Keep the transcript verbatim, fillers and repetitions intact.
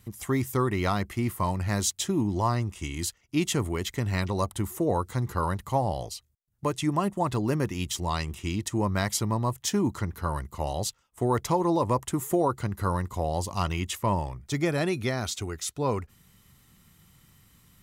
three thirty I P phone has two line keys, each of which can handle up to four concurrent calls. But you might want to limit each line key to a maximum of two concurrent calls for a total of up to four concurrent calls on each phone. To get any gas to explode,